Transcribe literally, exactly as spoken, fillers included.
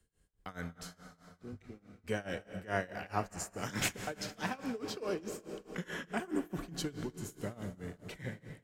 And guy, guy, I have to stand. I, just, I have no choice. I have no fucking choice but to stand, man.